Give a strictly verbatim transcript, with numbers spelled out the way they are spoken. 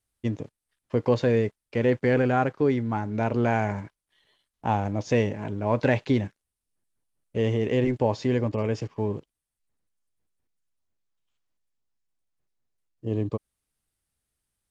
Quinto. Fue cosa de querer pegarle el arco y mandarla a, no sé, a la otra esquina. Eh, Era imposible controlar ese fútbol. Era impo-